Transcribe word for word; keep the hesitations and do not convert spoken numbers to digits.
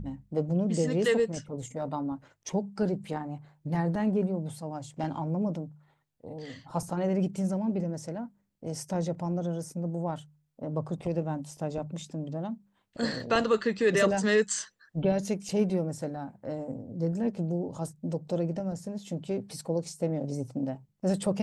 mi? Ve bunu devreye Kesinlikle sokmaya evet. çalışıyor adamlar. Çok garip yani. Nereden geliyor bu savaş? Ben anlamadım. E, hastanelere gittiğin zaman bile mesela e, staj yapanlar arasında bu var. E, Bakırköy'de ben staj yapmıştım bir dönem. E, Ben de Bakırköy'de yaptım Mesela evet. gerçek şey diyor mesela e, dediler ki bu has- doktora gidemezsiniz çünkü psikolog istemiyor vizitinde. Mesela çok